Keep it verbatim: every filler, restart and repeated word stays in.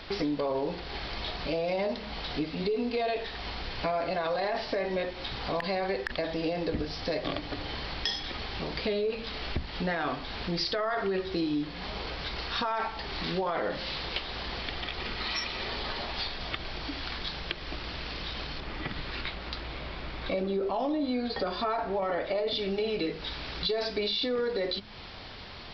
mixing bowl. And if you didn't get it uh, in our last segment, I'll have it at the end of the segment. Okay, now we start with the hot water. And you only use the hot water as you need it. Just be sure that you